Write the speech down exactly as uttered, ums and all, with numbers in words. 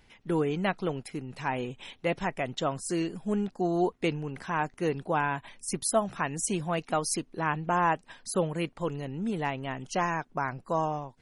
โดยนักลงทุนไทยได้พากันจองซื้อหุ้นกู้เป็นมูลค่าเกินกว่า สิบสองพันสี่ร้อยเก้าสิบ ล้านบาทส่งฤทธิ์ผลเงินมีรายงานจากบางกอก